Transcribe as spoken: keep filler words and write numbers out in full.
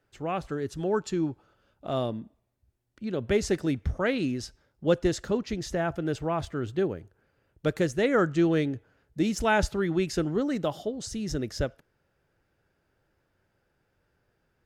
roster. It's more to, um, you know, basically praise what this coaching staff and this roster is doing, because they are doing these last three weeks and really the whole season except